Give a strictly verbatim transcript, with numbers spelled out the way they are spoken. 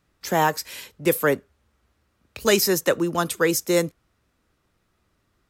tracks, different places that we once raced in.